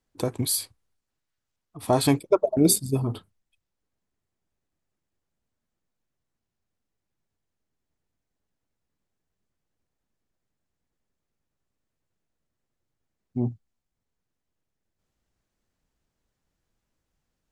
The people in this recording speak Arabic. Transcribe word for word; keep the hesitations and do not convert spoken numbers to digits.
بتاعت ميسي. فعشان كده بقى ميسي ظهر. مم.